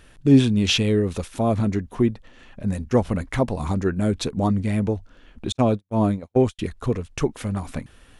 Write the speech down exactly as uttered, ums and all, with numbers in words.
losing your share of the five hundred quid and then dropping a couple of hundred notes at one gamble, besides buying a horse you could have took for nothing.